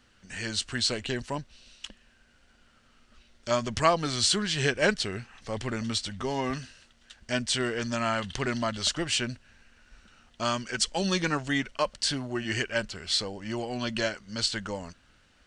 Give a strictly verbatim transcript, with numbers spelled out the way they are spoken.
his preset came from. Uh, the problem is, as soon as you hit enter, if I put in Mister Gorn, enter, and then I put in my description, um, it's only going to read up to where you hit enter. So you will only get Mister Gorn.